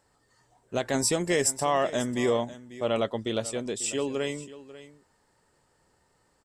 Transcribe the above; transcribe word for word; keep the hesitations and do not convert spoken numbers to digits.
La canción que Starr envió para la compilación de Children